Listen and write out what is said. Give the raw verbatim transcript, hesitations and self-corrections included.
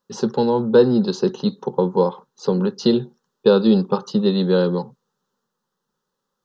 est cependant banni de cette ligue pour avoir, semble-t-il, perdu une partie délibérément.